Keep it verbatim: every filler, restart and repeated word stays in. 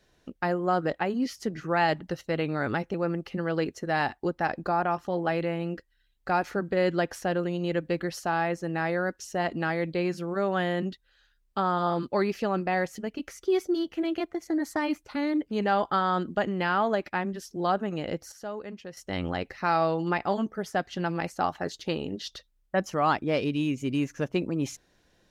I love it. I used to dread the fitting room. I think women can relate to that with that god-awful lighting. God forbid, like suddenly you need a bigger size and now you're upset. Now your day's ruined. Um, or you feel embarrassed to be like, excuse me, can I get this in a size ten? You know, um, but now like I'm just loving it. It's so interesting, like how my own perception of myself has changed. That's right. Yeah, it is. It is. Because I think when you